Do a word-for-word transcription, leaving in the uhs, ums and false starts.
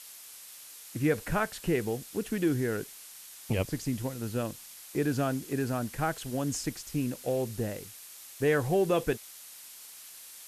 if you have Cox cable, which we do here at yep. sixteen twenty The Zone, it is on it is on Cox one sixteen all day. They are holed up at